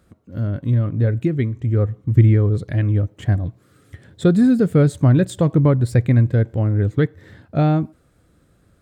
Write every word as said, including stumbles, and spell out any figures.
uh, you know, they're giving to your videos and your channel. So this is the first point. Let's talk about the second and third point real quick. Uh,